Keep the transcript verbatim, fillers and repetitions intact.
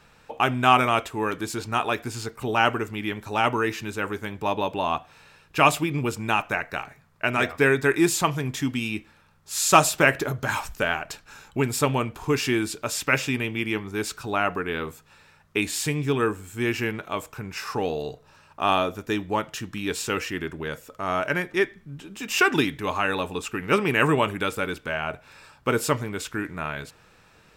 I'm not an auteur. This is not like, this is a collaborative medium. Collaboration is everything, blah, blah, blah. Joss Whedon was not that guy. And like yeah. there there is something to be suspect about that when someone pushes, especially in a medium this collaborative, a singular vision of control uh, that they want to be associated with. Uh, and it, it it should lead to a higher level of scrutiny. It doesn't mean everyone who does that is bad, but it's something to scrutinize.